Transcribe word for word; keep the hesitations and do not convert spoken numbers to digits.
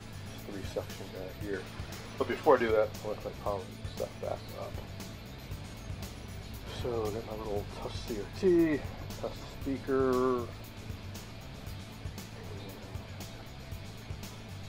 the resuction uh, here. But before I do that, I want to clean palm stuff back up. So I got my little Tusk C R T, Tusk speaker.